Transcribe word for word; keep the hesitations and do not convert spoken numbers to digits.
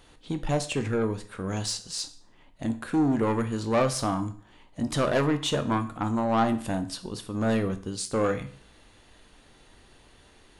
He pestered her with caresses and cooed over his love song until every chipmunk on the line fence was familiar with his story.